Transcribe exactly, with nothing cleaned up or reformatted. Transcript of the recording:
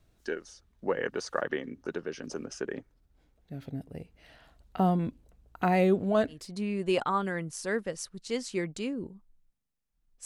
way of describing the divisions in the city. Definitely. Um, I want to do the honor and service which is your due.